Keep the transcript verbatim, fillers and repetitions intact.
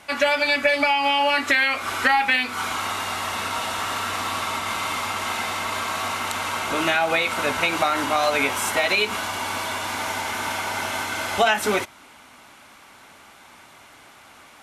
Driving and ping bong, one, one, two, dropping. We'll now wait for the ping pong ball to get steadied. Blast it with